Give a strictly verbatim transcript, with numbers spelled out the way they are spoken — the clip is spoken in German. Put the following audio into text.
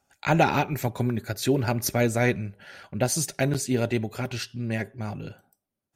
Alle Arten von Kommunikation haben zwei Seiten, und das ist eines ihrer demokratischsten Merkmale.